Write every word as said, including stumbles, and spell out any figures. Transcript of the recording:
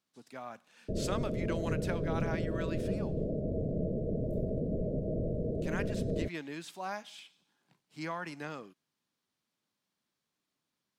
with God. Some of you don't want to tell God how you really feel. Can I just give you a news flash? He already knows.